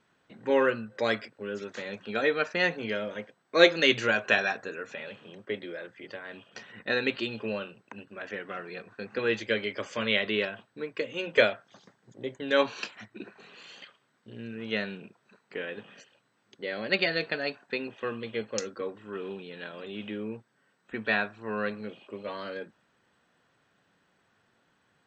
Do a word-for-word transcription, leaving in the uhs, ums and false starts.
Warren, like, what is a fan can go? Even a fan can go, like, like when they draft that after their fan can. They do that a few times. And then Mika Inca one, my favorite part of the game. Completely just gotta get a funny idea. Mika Inca. No. Again, good. Yeah, and again, the connect thing for Mika to go through, you know, and you do feel bad for Gorgon.